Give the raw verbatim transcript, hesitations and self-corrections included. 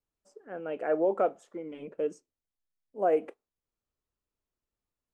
and like I woke up screaming because like